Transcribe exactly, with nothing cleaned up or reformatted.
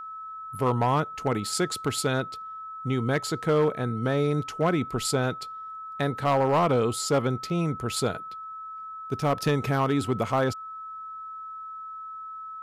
Vermont twenty-six percent, New Mexico and Maine twenty percent, and Colorado seventeen percent. The top ten counties with the highest